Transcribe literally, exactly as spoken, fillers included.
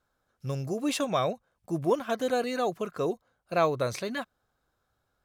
नंगुबै समाव गुबुन हादोरारि रावफोरखौ राव दानस्लायनो